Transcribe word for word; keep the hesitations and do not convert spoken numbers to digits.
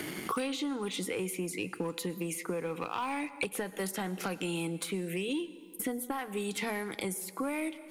equation, which is A C is equal to V squared over R, except this time plugging in two V. Since that V term is squared,